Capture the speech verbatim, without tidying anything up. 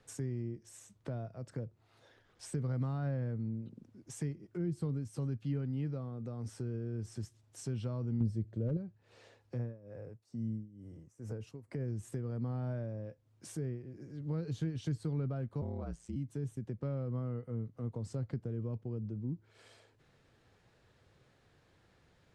c'est, c'est en tout cas, c'est vraiment, euh, c'est eux ils sont, des, sont des pionniers dans, dans ce, ce, ce genre de musique-là. Là. Euh, puis c'est ça, je trouve que c'est vraiment, euh, c'est, moi je, je suis sur le balcon assis, tu sais, c'était pas vraiment un, un, un concert que tu allais voir pour être debout.